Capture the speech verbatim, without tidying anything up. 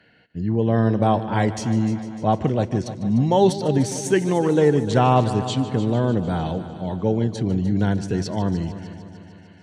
And you will learn about I T. Well, I'll put it like this. Most of the signal-related jobs that you can learn about or go into in the United States Army